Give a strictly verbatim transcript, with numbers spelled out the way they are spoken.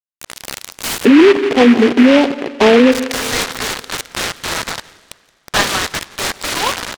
Dies kann nur eines